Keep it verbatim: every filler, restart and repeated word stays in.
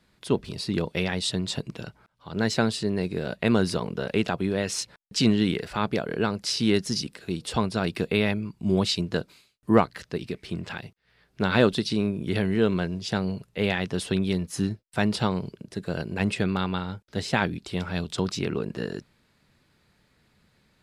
作品是由 A I 生成的。好，那像是那个 Amazon 的 A W S 近日也发表了让企业自己可以创造一个 A I 模型的 Rock 的一个平台。那还有最近也很热门，像 A I 的孙燕姿翻唱这个南拳妈妈的下雨天，还有周杰伦的